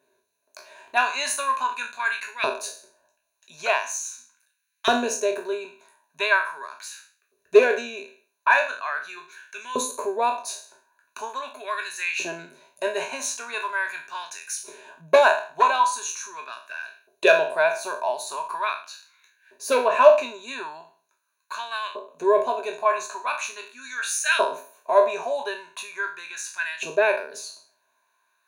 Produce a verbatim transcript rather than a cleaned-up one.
Now, is the Republican Party corrupt? Yes. Unmistakably, they are corrupt. They are the, I would argue, the most corrupt political organization in the history of American politics. But what else is true about that? Democrats are also corrupt. So how can you call out the Republican Party's corruption if you yourself are beholden to your biggest financial backers?